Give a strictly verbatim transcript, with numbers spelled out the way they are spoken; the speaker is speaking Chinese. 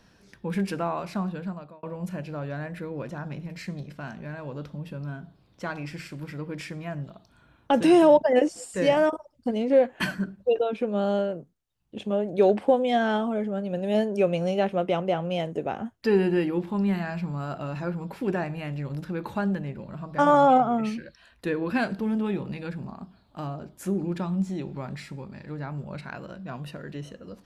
我是直到上学上到高中才知道，原来只有我家每天吃米饭，原来我的同学们家里是时不时都会吃面的啊。对呀，我感觉西安的话肯定是这个什么什么油泼面啊，或者什么你们那边有名的叫什么 biang biang 面，对吧？对对对，油泼面呀、什么呃，还有什么裤带面这种，就特别宽的那种，然后 biang biang 面也是。对，我看多伦多有那个什么呃子午路张记，我不知道你吃过没，肉夹馍啥的，凉皮儿这些的。